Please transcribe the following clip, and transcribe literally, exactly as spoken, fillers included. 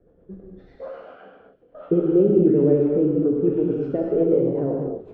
It may be the right thing for people to step in and help.